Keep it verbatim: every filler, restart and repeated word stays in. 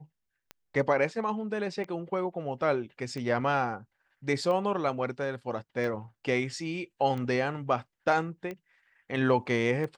que parece más un D L C que un juego como tal, que se llama Dishonor, la muerte del forastero, que ahí sí ondean bastante en lo que es